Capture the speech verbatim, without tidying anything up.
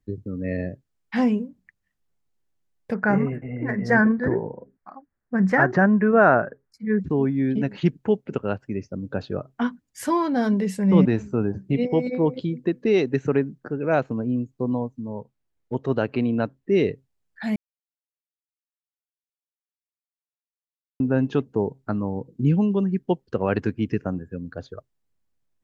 ですよね。はい。とか、まあジえーっャンル、と、まあ、ジャあ、ンルジャンルは、知るそういう、なんかヒップホップとかが好きでした、昔は。あ、そうなんですね。そうです、そうです。ヒップホップを聞いえー、てて、で、それから、そのインストの、その、音だけになって、はい。だんだんちょっと、あの、日本語のヒップホップとか割と聞いてたんですよ、昔は。